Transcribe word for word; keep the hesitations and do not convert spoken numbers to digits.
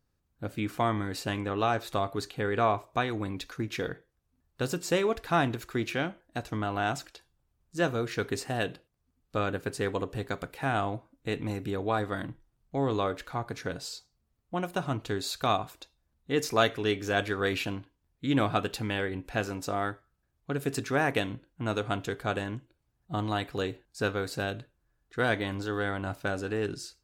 A few farmers saying their livestock was carried off by a winged creature. "Does it say what kind of creature?" Ethramel asked. Zevo shook his head. "But if it's able to pick up a cow, it may be a wyvern, or a large cockatrice." One of the hunters scoffed. "It's likely exaggeration. You know how the Temerian peasants are." "What if it's a dragon?" another hunter cut in. "Unlikely," Zevo said. "Dragons are rare enough as it is.